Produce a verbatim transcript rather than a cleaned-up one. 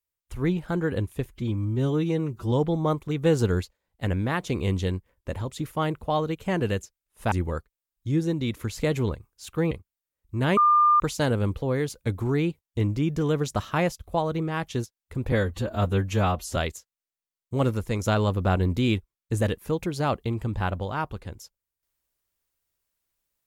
three hundred fifty million global monthly visitors, and a matching engine that helps you find quality candidates fast. Work. Use Indeed for scheduling, screening. ninety percent of employers agree Indeed delivers the highest quality matches compared to other job sites. One of the things I love about Indeed is that it filters out incompatible applicants.